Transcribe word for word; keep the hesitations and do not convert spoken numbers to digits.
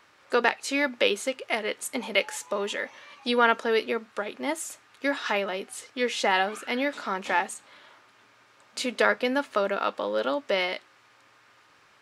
Go back to your basic edits and hit exposure. You want to play with your brightness, your highlights, your shadows, and your contrast to darken the photo up a little bit